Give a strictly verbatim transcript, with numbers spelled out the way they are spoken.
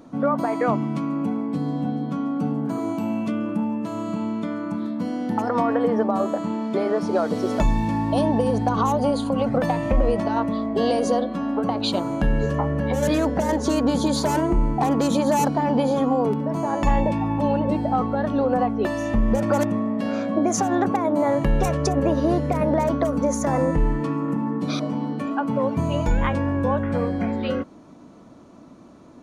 drop by drop. Our model is about laser security system. In this, the house is fully protected with the laser protection. Here you can see this is sun and this is earth and this is moon. The sun and moon it occur lunar eclipse. The, the solar panel capture the heat and light of the sun. A protein and go through